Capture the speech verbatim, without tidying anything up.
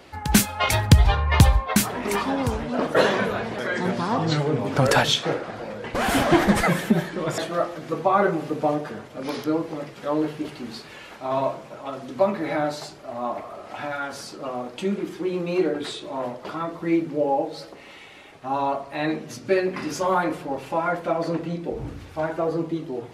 Don't touch. At the bottom of the bunker, it was built in the early fifties. Uh, uh, the bunker has uh, has uh, two to three meters of concrete walls, uh, and it's been designed for five thousand people. five thousand people